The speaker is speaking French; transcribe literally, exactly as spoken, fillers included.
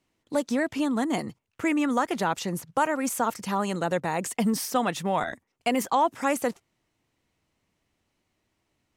Like European linen, premium luggage options, buttery soft Italian leather bags, and so much more. And is all priced at